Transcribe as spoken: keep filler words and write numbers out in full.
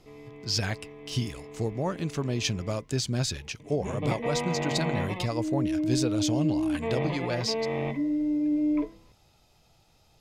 Zach Keel. For more information about this message or about Westminster Seminary, California, visit us online, W S